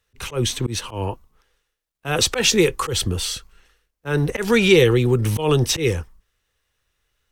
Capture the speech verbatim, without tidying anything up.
close to his heart, uh, especially at Christmas. And every year he would volunteer.